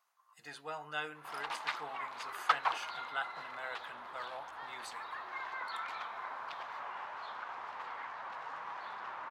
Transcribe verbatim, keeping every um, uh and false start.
It is well known for its recordings of French and Latin American Baroque music.